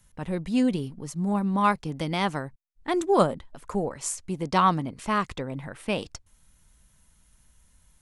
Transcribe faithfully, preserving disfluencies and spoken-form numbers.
but her beauty was more marked than ever, and would, of course, be the dominant factor in her fate.